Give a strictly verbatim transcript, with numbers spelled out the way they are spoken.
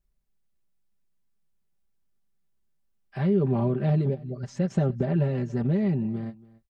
ايوه، ما هو الاهلي بقى مؤسسه بقالها زمان.